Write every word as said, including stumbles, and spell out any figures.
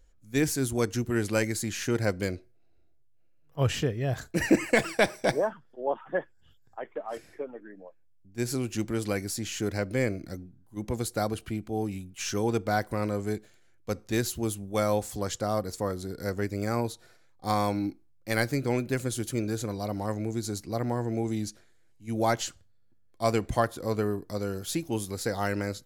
This is what Jupiter's Legacy should have been. Oh, shit, yeah. yeah, well, I, I couldn't agree more. This is what Jupiter's Legacy should have been. A group of established people. You show the background of it, but this was well flushed out as far as everything else. Um, and I think the only difference between this and a lot of Marvel movies is a lot of Marvel movies, you watch other parts, other other sequels, let's say Iron Man,